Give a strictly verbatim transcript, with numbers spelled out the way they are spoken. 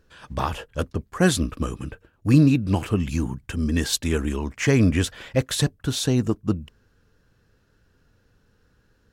But at the present moment we need not allude to ministerial changes, except to say that the